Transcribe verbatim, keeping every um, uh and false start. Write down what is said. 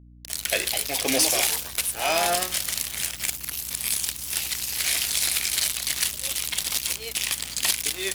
Allez, on commence par ça.